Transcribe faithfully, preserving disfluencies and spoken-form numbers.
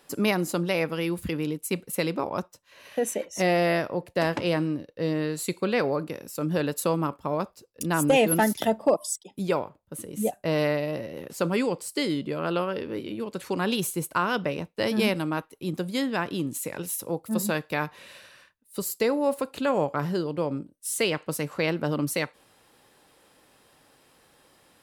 män som lever i ofrivilligt celibat. Precis. Eh, och där en eh, psykolog som höll ett sommarprat. Stefan uns- Krakowski. Ja, precis. Ja. Eh, som har gjort studier eller gjort ett journalistiskt arbete mm. genom att intervjua incels och mm. försöka förstå och förklara hur de ser på sig själva, hur de ser